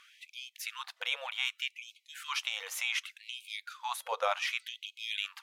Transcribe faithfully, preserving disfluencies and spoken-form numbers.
Így ținut primul ei titli, foștii elsești Nivek, gospodar și Totogălind,